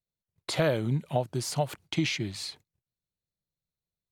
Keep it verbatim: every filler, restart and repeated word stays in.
tone of the soft tissues.